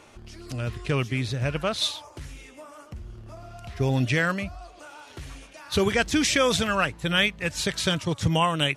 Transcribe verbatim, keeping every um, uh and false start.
Uh, the Killer Bees ahead of us. Joel and Jeremy. So we got two shows in a right. Tonight at six Central, tomorrow night